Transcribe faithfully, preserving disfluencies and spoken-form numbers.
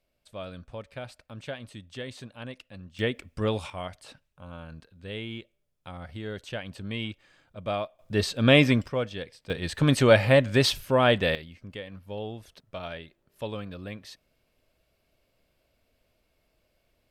Violin Podcast. I'm chatting to Jason Anik and Jake Brillhart, and they are here chatting to me about this amazing project that is coming to a head this Friday. You can get involved by following the links